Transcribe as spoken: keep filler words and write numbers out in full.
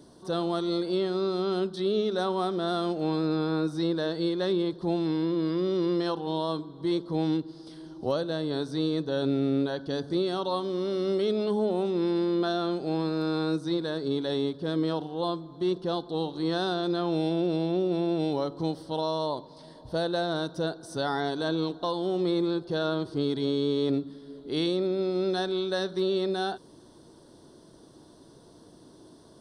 والإنجيل وما أنزل إليكم من ربكم وليزيدن كثيرا منهم ما أنزل إليك من ربك طغيانا وكفرا فلا تأس على القوم الكافرين. إن الذين